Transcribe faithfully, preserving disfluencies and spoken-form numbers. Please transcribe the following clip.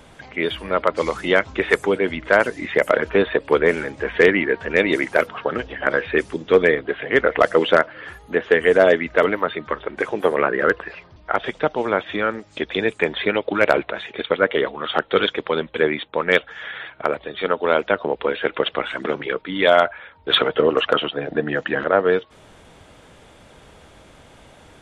que es una patología que se puede evitar y si aparece se puede enlentecer y detener y evitar, pues bueno, llegar a ese punto de, de ceguera. Es la causa de ceguera evitable más importante junto con la diabetes. Afecta a población que tiene tensión ocular alta. Sí que es verdad que hay algunos factores que pueden predisponer a la tensión ocular alta, como puede ser, pues por ejemplo, miopía, sobre todo los casos de, de miopía graves.